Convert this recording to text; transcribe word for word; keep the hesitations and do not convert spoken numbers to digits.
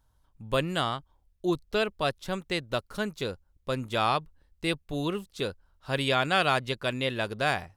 बन्ना उत्तर-पच्छम ते दक्खन च पंजाब ते पूरव च हरियाणा राज्य कन्नै लगदा ऐ।